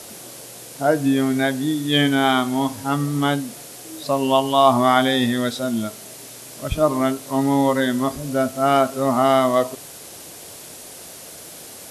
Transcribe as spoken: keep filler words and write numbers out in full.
هدي نبينا محمد صلى الله عليه وسلم، وشر الأمور محدثاتها وكل